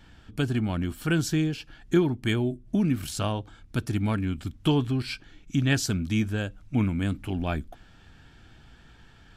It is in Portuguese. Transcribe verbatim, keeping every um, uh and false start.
Património francês, europeu, universal, património de todos e, nessa medida, monumento laico.